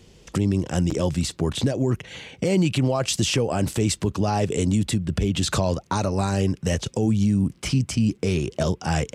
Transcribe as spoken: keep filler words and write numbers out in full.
streaming on the L V Sports Network. And you can watch the show on Facebook Live and YouTube. The page is called Out of Line. That's O U T T A L I